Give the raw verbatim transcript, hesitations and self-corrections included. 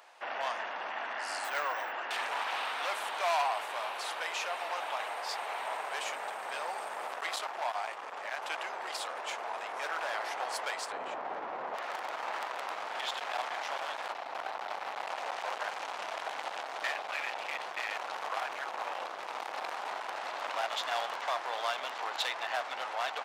one, zero. Liftoff of Space Shuttle Atlantis on a mission to build, resupply, and to do research on the International Space Station. Houston, now controlling. Program. Atlanta, Houston, roger, roll. Atlantis now in the proper alignment for its eight and a half minute ride.